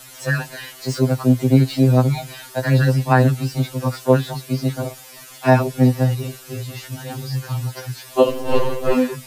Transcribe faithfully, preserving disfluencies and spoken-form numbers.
Že jsou takový ty větší hlavně, a každá zipová jednu písničku, pak společnou s písničkou. A já úplně tehdy, ježišmarja, muzikál, no to